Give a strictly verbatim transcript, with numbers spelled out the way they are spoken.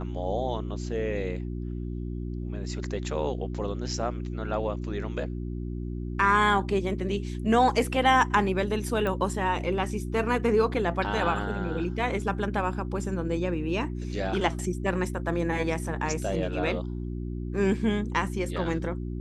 derramó, no se humedeció el techo o por dónde se estaba metiendo el agua, ¿pudieron ver? Ah, ok, ya entendí. No, es que era a nivel del suelo, o sea, en la cisterna, te digo que la parte de abajo de mi Ah, abuelita es la planta baja, pues, en donde ella vivía, y la ya, cisterna está también a, ella, a está ese ahí al nivel. lado. Ujú, así es como Ya. entró.